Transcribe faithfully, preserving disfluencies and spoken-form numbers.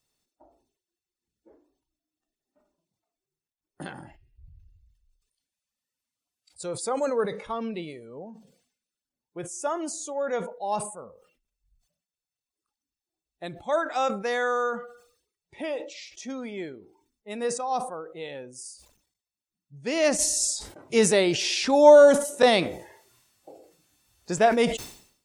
So if someone were to come to you with some sort of offer, and part of their pitch to you in this offer is, this is a sure thing. Does that make